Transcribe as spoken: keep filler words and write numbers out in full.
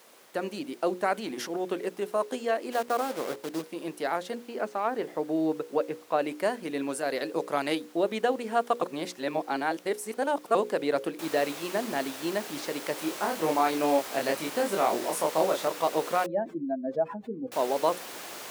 تمديد أو تعديل شروط الاتفاقية إلى تراجع حدوث انتعاش في أسعار الحبوب وإثقال كاهل المزارع الأوكراني. وبدورها فقط نيشتلم أنالتيفز تلقى كبيرة الإداريين الماليين في شركة آغروماينو التي تزرع وسط وشرق أوكرانيا إن النجاح في المفاوضات